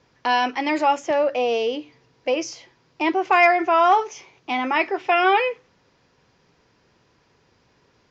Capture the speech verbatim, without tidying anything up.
Um, and there's also a bass amplifier involved and a microphone.